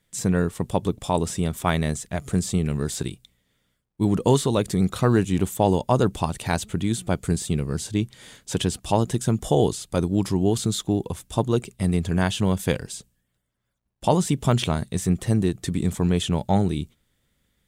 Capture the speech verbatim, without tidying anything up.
Center for Public Policy and Finance at Princeton University. We would also like to encourage you to follow other podcasts produced by Princeton University, such as Politics and Polls by the Woodrow Wilson School of Public and International Affairs. Policy Punchline is intended to be informational only